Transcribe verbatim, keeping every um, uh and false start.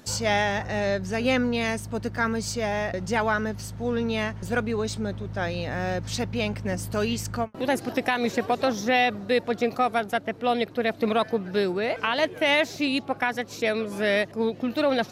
się wzajemnie, spotykamy się, działamy wspólnie. Zrobiłyśmy tutaj przepiękne stoisko. Tutaj spotykamy się po to, żeby podziękować za te plony, które w tym roku były, ale też i pokazać się z kulturą naszą